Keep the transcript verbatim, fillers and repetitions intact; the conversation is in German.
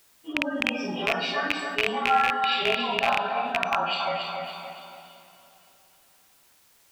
Die Uhrwiesen Deutschland, Dänemark, Schweden und auch England ausstellen.